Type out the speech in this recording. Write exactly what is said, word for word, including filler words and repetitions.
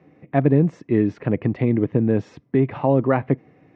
evidence is kind of contained within this big holographic